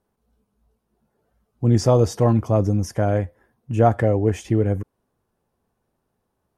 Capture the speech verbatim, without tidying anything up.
When he saw the storm clouds in the sky, Jaka wished he would have